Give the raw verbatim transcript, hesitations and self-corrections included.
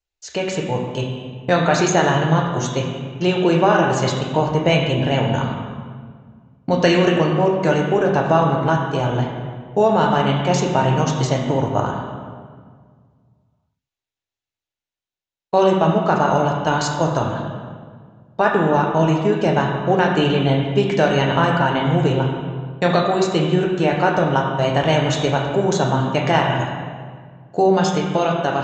Skeksipurkki, jonka sisällä hän matkusti, liukui vaarallisesti kohti penkin reunaa. Mutta juuri kun purkki oli pudota vaunun lattialle, huomaavainen käsipari nosti sen turvaan. Olipa mukava olla taas kotona. Padua oli jykevä, punatiilinen, Victorian aikainen huvila, jonka kuistin jyrkkiä katonlappeita reunustivat kuusama ja kärhä. Kuumasti porottava